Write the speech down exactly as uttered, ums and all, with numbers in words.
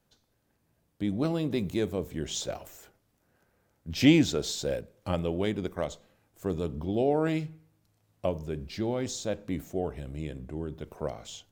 Be willing to give of yourself. Jesus said on the way to the cross, for the glory of the joy set before him, he endured the cross.